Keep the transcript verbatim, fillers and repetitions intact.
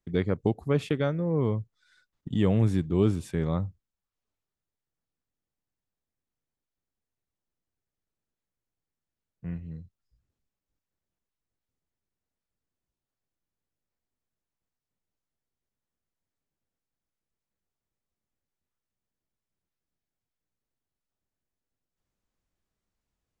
Daqui a pouco vai chegar no i onze, doze, sei lá. Uhum.